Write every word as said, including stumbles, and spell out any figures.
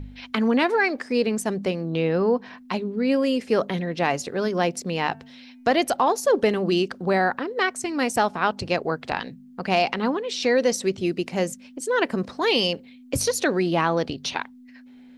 And whenever I'm creating something new, I really feel energized. It really lights me up. But it's also been a week where I'm maxing myself out to get work done. Okay. And I want to share this with you because it's not a complaint. It's just a reality check.